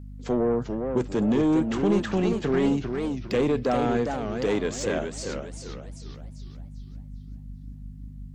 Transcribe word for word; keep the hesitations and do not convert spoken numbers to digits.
for with the new twenty twenty-three Data Dive datasets.